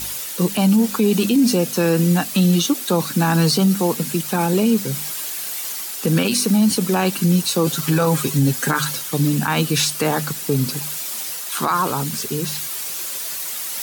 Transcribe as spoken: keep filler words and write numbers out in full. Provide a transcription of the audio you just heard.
En hoe kun je die inzetten in je zoektocht naar een zinvol en vitaal leven? De meeste mensen blijken niet zo te geloven in de kracht van hun eigen sterke punten. Faalangst is